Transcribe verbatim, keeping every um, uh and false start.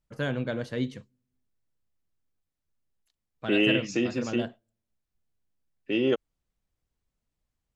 persona nunca lo haya dicho. Para hacer, Sí, para sí, sí, hacer sí. maldad. Sí,